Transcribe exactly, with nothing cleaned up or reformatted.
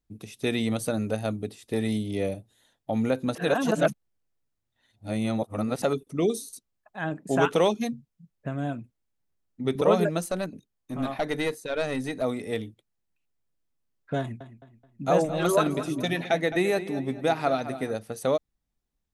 بتشتري مثلا ذهب، بتشتري آه، عملات مثلا الان مثلا. هي مقارنتها بالفلوس. آه، ساعة. وبتراهن. تمام. بقول بتراهن لك. مثلا ان اه، الحاجة ديت سعرها هيزيد او يقل. فاهم. بس او مثلا دلوقتي. بتشتري الحاجة ديت وبتبيعها بعد كده، فسواء